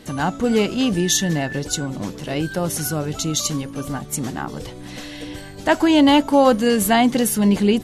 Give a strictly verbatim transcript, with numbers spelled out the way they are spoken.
napolje i više ne vraća unutra i to se zove čišćenje pod znacima navoda. Tako je neko od zainteresovanih lica